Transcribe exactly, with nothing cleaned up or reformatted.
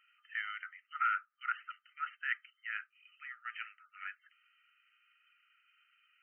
Dude, I mean, what a, what a simplistic yet fully original design.